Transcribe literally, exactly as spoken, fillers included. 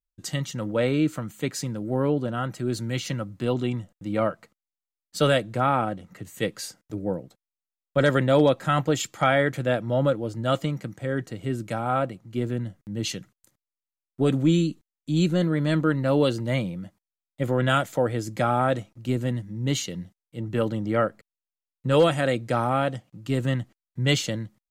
attention away from fixing the world and onto his mission of building the ark, so that God could fix the world. Whatever Noah accomplished prior to that moment was nothing compared to his God-given mission. Would we even remember Noah's name if it were not for his God-given mission in building the ark? Noah had a God-given mission